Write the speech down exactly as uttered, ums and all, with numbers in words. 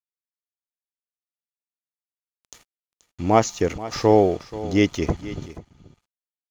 мастер шоу дети